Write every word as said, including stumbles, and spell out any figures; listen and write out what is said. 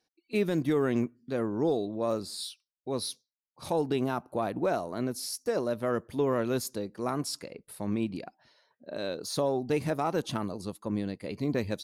even during their rule, was was holding up quite well, and it's still a very pluralistic landscape for media. Uh, so they have other channels of communicating. They have